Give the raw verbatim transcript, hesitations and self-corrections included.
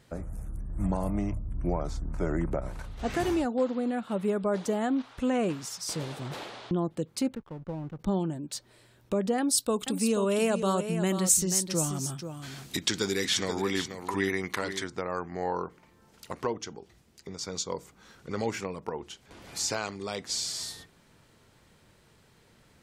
Mommy was very bad. Academy Award winner Javier Bardem plays Silva, not the typical Bond opponent. Bardem spoke to V O A about Mendes' drama. It took the direction of really creating characters that are more approachable, in the sense of an emotional approach. Sam likes